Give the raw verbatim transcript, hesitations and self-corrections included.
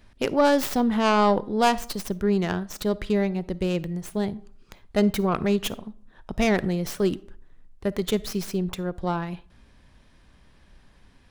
It was, somehow, less to Sabrina, still peering at the babe in the sling, than to Aunt Rachel, apparently asleep, that the gypsy seemed to reply,